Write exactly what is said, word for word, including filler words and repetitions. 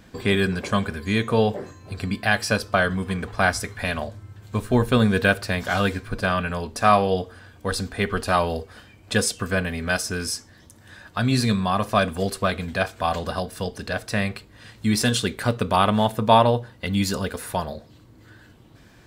located in the trunk of the vehicle and can be accessed by removing the plastic panel. Before filling the def tank, I like to put down an old towel or some paper towel just to prevent any messes. I'm using a modified Volkswagen def bottle to help fill up the def tank. You essentially cut the bottom off the bottle and use it like a funnel.